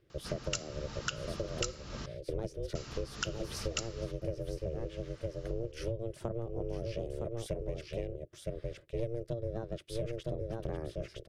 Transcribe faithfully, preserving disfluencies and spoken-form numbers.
Essa palavra também, mais de certeza, a diversidade das intensidades, há muito jogam de forma homogénea, por ser um país pequeno, por ser um país pequeno, e a mentalidade das pessoas que estão por trás,